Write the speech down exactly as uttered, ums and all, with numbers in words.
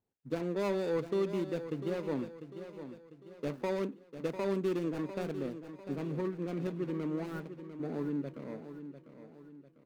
jangowo o soodi defte jeegom ɗe fawodiri ngam sarde ngam hol ngam heblude mémoire mo o windata o